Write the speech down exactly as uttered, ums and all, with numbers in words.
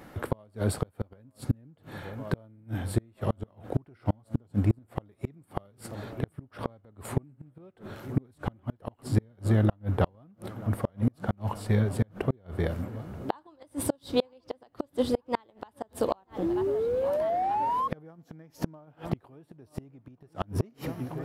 quasi als Referenz nimmt, dann sehe ich also auch gute Chancen, dass in diesem Falle ebenfalls der Flugschreiber gefunden wird. Nur es kann halt auch sehr, sehr lange dauern und vor allen Dingen es kann auch sehr, sehr teuer werden. Warum ist es so schwierig, das akustische Signal im Wasser zu orten? Ja, wir haben zunächst einmal die Größe des Seegebietes an sich.